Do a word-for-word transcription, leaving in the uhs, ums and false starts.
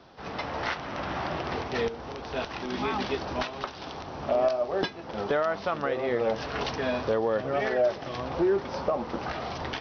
Okay, what's that? Do we need to get tongs? Uh, where's it? There are some right here. There, okay. there were. Clear the stump.